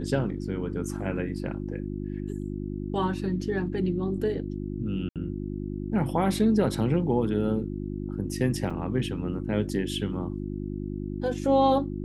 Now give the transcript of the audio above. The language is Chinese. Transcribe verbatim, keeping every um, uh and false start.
像你，所以我就猜了一下。对，花生居然被你蒙对了。嗯，但是花生叫长生果，我觉得很牵强啊，为什么呢？他有解释吗？他说